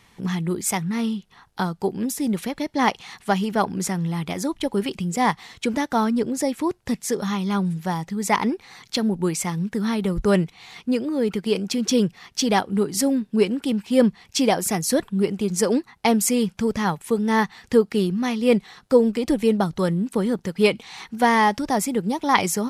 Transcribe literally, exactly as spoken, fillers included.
Hà Nội sáng nay uh, cũng xin được phép khép lại và hy vọng rằng là đã giúp cho quý vị thính giả chúng ta có những giây phút thật sự hài lòng và thư giãn trong một buổi sáng thứ hai đầu tuần. Những người thực hiện chương trình, chỉ đạo nội dung Nguyễn Kim Khiêm, chỉ đạo sản xuất Nguyễn Tiến Dũng, em xê Thu Thảo Phương Nga, thư ký Mai Liên cùng kỹ thuật viên Bảo Tuấn phối hợp thực hiện. Và Thu Thảo xin được nhắc lại số